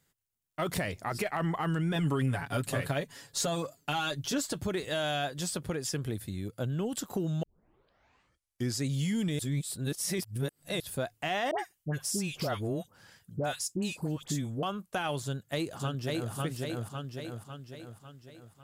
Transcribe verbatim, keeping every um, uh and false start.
Okay, I get. I'm. I'm remembering that. Okay. Okay. So, uh, just to put it, uh, just to put it simply for you, a nautical mile is a unit for air and sea travel that's equal to one thousand eight hundred.